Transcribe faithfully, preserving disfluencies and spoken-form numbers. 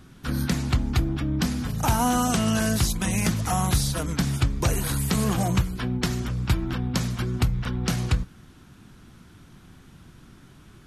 Alles met asem buig vir hom.